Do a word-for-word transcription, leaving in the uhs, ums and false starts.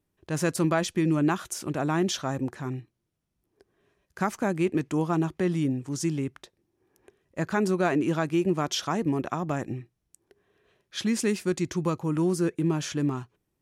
dass er zum Beispiel nur nachts und allein schreiben kann. Kafka geht mit Dora nach Berlin, wo sie lebt. Er kann sogar in ihrer Gegenwart schreiben und arbeiten. Schließlich wird die Tuberkulose immer schlimmer.